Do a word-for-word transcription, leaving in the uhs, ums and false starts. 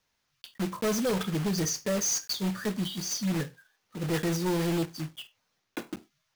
Les croisements entre les deux espèces sont très difficiles pour des raisons génétiques.